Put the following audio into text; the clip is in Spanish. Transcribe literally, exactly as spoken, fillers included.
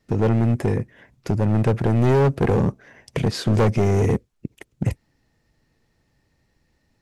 totalmente, totalmente aprendido, pero resulta que